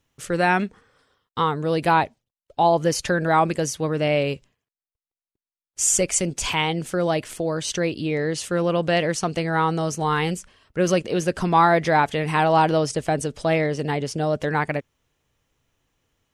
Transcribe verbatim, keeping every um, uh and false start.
for them. Um, really got all of this turned around because what were they, six and ten for like four straight years for a little bit or something around those lines. But it was like it was the Kamara draft and it had a lot of those defensive players, and I just know that they're not going to